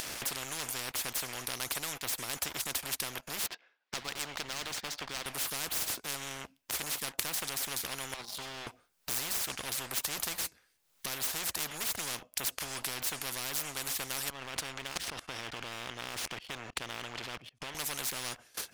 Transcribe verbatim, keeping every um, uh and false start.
sondern nur Wertschätzung und Anerkennung. Das meinte ich natürlich damit nicht, aber eben genau das, was du gerade beschreibst, ähm, finde ich gerade klasse, dass du das auch nochmal so siehst und auch so bestätigst, weil es hilft eben nicht nur, das pure Geld zu überweisen, wenn es danach jemand weiter irgendwie eine Arschloch verhält oder eine Arschlöchin, keine Ahnung, wie die weibliche Form davon ist, aber